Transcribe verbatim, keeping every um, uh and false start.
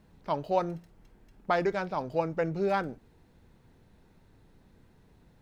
สองคนไปด้วยกันสองคนเป็นเพื่อน